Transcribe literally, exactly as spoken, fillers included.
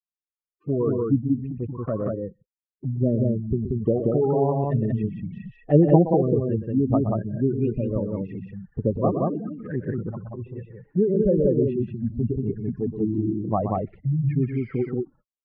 for giving people credit when things don't go wrong, and then you and then also things that you talk about your anti-regulation, because well, well, very very different conversation. Your anti-regulation is typically equal to like